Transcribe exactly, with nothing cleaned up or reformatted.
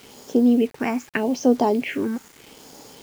Can you request also done through